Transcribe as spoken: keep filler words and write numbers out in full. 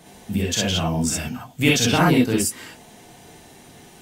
wieczerzał on ze mną. Wieczerzanie to jest